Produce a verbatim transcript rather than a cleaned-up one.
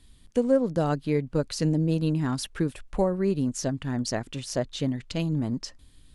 The little dog-eared books in the meeting house proved poor reading sometimes after such entertainment.